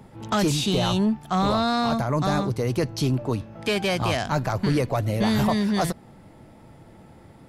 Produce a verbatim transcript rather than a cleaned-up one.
哦，琴哦，啊，大拢知有一个叫金贵，对对对，啊，甲贵的关系啦，啊。